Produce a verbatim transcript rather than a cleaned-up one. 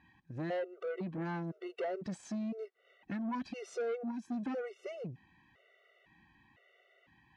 Then Birdie Brown began to sing, and what he sang was the very thing.